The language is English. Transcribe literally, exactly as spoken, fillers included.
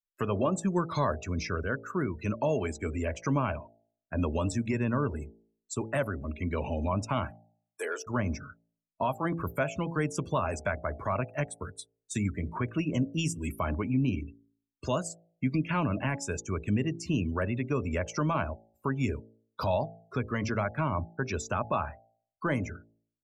For the ones who work hard to ensure their crew can always go the extra mile, and the ones who get in early so everyone can go home on time, there's Grainger, offering professional-grade supplies backed by product experts so you can quickly and easily find what you need. Plus, you can count on access to a committed team ready to go the extra mile for you. Call, click Grainger dot com, or just stop by. Grainger,